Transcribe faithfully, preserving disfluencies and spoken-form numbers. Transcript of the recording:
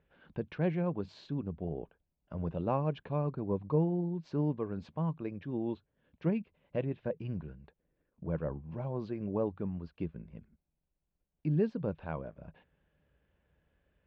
The treasure was soon aboard, and with a large cargo of gold, silver, and sparkling jewels, Drake headed for England, where a rousing welcome was given him. Elizabeth, however,